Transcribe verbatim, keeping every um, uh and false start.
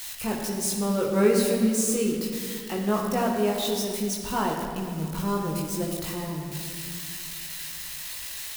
Captain Smollett rose from his seat and knocked out the ashes of his pipe in the palm of his left hand.